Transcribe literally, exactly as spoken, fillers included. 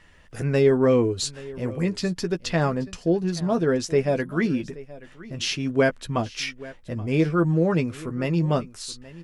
Then they arose and went into the town and told his mother as they had agreed. And she wept much, and made her mourning for many months.